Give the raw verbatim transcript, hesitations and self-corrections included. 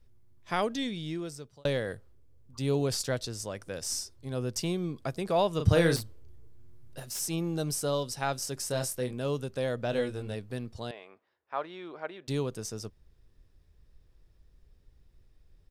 How do you as a player deal with stretches like this? You know, the team, I think all of the, the players, players have seen themselves have success. They know that they are better than they've been playing. How do you how do you deal with this as a